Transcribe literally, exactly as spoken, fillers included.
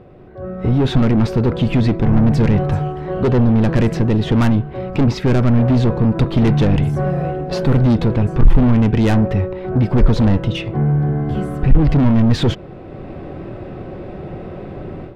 E io sono rimasto ad occhi chiusi per una mezz'oretta, godendomi la carezza delle sue mani che mi sfioravano il viso con tocchi leggeri, stordito dal profumo inebriante di quei cosmetici. Per ultimo mi ha messo su